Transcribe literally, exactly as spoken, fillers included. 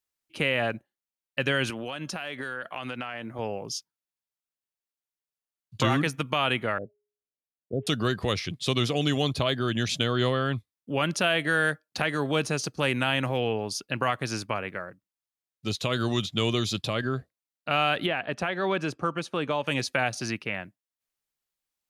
can, and there is one tiger on the nine holes. Dude, Brock is the bodyguard. That's a great question. So there's only one tiger in your scenario, Aaron? One tiger. Tiger Woods has to play nine holes, and Brock is his bodyguard. Does Tiger Woods know there's a tiger? Uh, yeah. Tiger Woods is purposefully golfing as fast as he can.